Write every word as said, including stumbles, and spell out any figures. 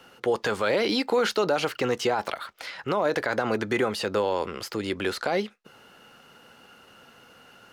по ТВ и кое-что даже в кинотеатрах. Но это когда мы доберемся до студии Blue Sky.